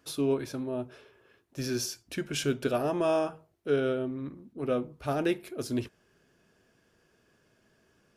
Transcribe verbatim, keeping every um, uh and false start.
so, ich sag mal, dieses typische Drama ähm, oder Panik, also nicht